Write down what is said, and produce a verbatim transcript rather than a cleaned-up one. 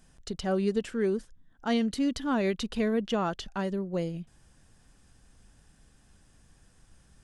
To tell you the truth, I am too tired to care a jot either way.